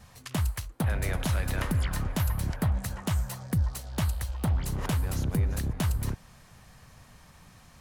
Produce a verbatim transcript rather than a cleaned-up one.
Standing upside down.